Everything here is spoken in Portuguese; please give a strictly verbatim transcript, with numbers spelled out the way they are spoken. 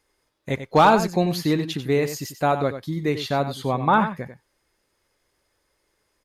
É quase como se ele tivesse estado aqui e deixado sua marca?